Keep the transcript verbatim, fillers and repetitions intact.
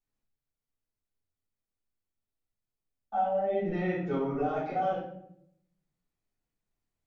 Hai detto una canzone.